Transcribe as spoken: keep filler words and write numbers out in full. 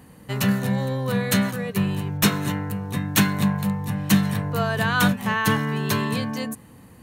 and cooler pretty, but I'm happy it did.